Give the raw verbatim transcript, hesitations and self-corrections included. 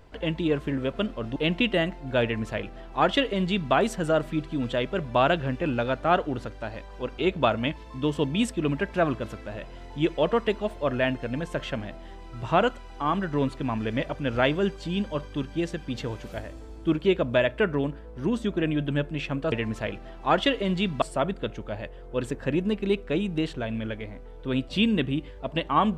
Anti airfield weapon और anti tank guided missile. Archer NG बाईस हज़ार फीट की ऊंचाई पर बारह घंटे लगातार उड़ सकता है और एक बार में दो सौ बीस किलोमीटर ट्रैवल कर सकता है। ये ऑटो टेक ऑफ और लैंड करने में सक्षम है। भारत आर्म्ड ड्रोन्स के मामले में अपने राइवल चीन और तुर्की से पीछे हो चुका है। तुर्की का बैरक्टर ड्रोन रूस यूक्रेन युद्ध में अपनी क्षमता गाइडेड मिसाइल आर्चर एनजी साबित कर चुका है और इसे खरीदने के लिए कई देश लाइन में लगे हैं। तो वहीं चीन ने भी अपने आर्म्ड